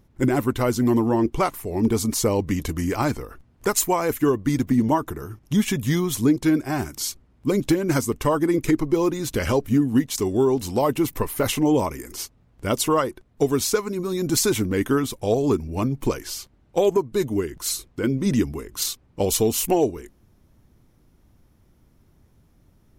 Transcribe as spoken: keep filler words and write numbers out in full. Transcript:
And advertising on the wrong platform doesn't sell B two B either. That's why if you're a B two B marketer, you should use LinkedIn Ads. LinkedIn has the targeting capabilities to help you reach the world's largest professional audience. That's right, over seventy million decision makers all in one place. All the big wigs and medium wigs, also small wigs.